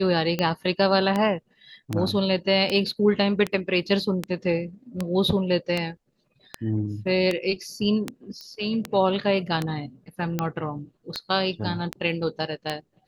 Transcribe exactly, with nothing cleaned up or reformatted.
क्यों यार, एक अफ्रीका वाला है, वो हाँ। सुन लेते हैं। एक स्कूल टाइम पे टेम्परेचर सुनते थे, वो सुन लेते हैं। हम्म। फिर एक सीन सेंट पॉल का एक गाना है, if I am not wrong, उसका एक अच्छा। गाना ट्रेंड होता रहता है।